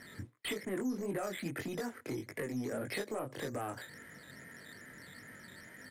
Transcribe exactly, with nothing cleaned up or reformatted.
Všechny různý další přídavky, který četla třeba